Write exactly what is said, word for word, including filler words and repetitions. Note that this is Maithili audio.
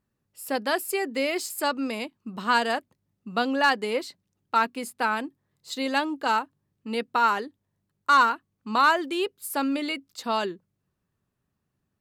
सदस्य देशसभमे भारत, बांग्लादेश, पाकिस्तान, श्रीलंका, नेपाल आ मालदीव सम्मिलित छल।